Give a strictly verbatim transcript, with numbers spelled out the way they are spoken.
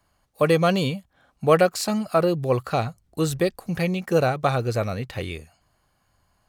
अदेबानि, बदख्शां आरो बल्खआ उज्बेक खुंथायनि गोरा बाहागो जानानै थायो।